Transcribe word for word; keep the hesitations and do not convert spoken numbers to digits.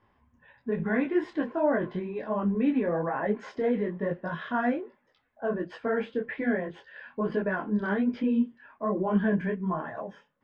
The greatest authority on meteorites stated that the height of its first appearance was about ninety or one hundred miles.